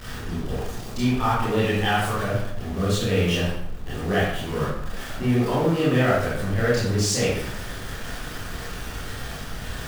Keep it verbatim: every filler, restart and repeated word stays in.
People depopulated Africa and most of Asia and wrecked Europe, leaving only America comparatively safe.